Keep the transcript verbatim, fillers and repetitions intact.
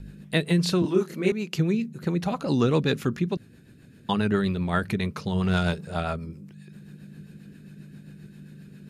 And, and so, Luke, maybe can we can we talk a little bit for people monitoring the market in Kelowna? Um,